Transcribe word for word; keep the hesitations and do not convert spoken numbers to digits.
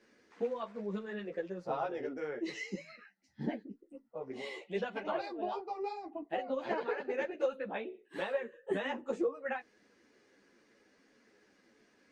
वो आपके मुंह से मैंने निकलते हुए हाँ निकलते हुए लेता फिरता अरे दोस्त है हमारा, मेरा भी दोस्त है भाई। मैं मैं आपको शो में बैठा